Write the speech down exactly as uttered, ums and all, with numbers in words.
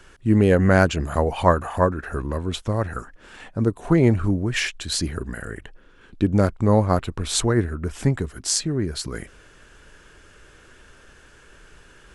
You may imagine how hard-hearted her lovers thought her, and the queen, who wished to see her married, did not know how to persuade her to think of it seriously.